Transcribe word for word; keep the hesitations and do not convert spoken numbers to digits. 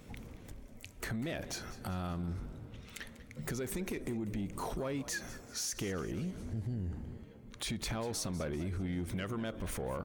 commit, um, because I think it, it would be quite scary mm-hmm. to tell somebody who you've never met before